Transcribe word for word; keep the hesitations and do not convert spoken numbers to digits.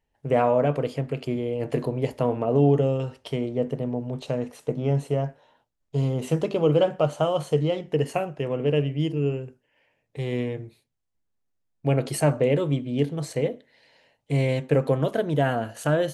de ahora, por ejemplo, que entre comillas estamos maduros, que ya tenemos mucha experiencia. Eh, siento que volver al pasado sería interesante, volver a vivir, eh, bueno, quizás ver o vivir, no sé, eh, pero con otra mirada, ¿sabes?